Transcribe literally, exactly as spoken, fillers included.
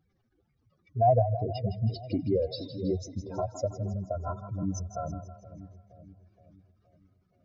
Leider hatte ich mich nicht geirrt, wie jetzt die Tatsachen danach bewiesen haben.